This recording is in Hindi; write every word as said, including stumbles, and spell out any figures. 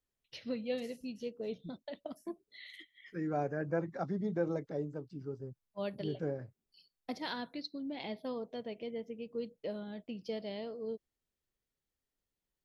कि भैया मेरे पीछे कोई ना आ रहा हो। सही बात है, डर अभी भी डर लगता है इन सब चीजों से। बहुत डर ये तो लगता। है। अच्छा, आपके स्कूल में ऐसा होता था क्या, जैसे कि कोई टीचर है,